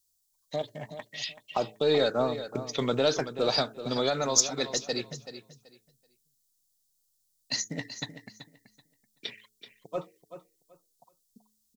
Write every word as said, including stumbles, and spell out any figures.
حرفيا اه كنت في المدرسه، كنت بحب كنا بغني انا واصحابي الحته دي.